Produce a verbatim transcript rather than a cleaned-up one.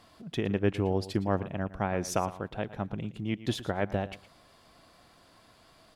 to individuals to more of an enterprise software type company. Can you describe that?